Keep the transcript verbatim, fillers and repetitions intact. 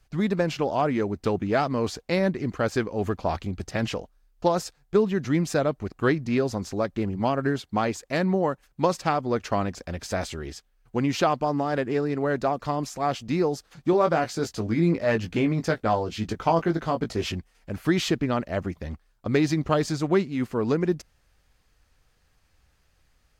three-dimensional audio with Dolby Atmos, and impressive overclocking potential. Plus, build your dream setup with great deals on select gaming monitors, mice, and more must-have electronics and accessories. When you shop online at alienware dot com slash deals, you'll have access to leading-edge gaming technology to conquer the competition and free shipping on everything. Amazing prices await you for a limited